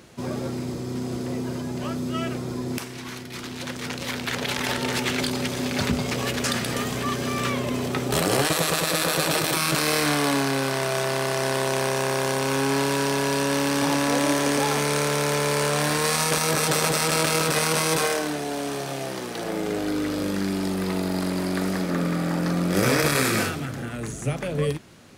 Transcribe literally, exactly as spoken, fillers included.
Zabel